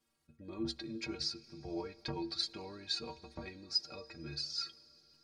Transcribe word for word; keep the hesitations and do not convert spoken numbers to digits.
What most interested the boy told the stories of the famous alchemists.